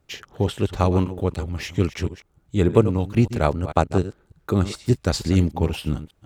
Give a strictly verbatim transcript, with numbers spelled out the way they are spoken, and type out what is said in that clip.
حوصلہٕ تھاوُن کوتاہ مُشکل چھُ ییلہِ بہٕ نوکری تراونہٕ پتہٕ کٲنسہِ تہِ تسلیٖم کورُس نہٕ۔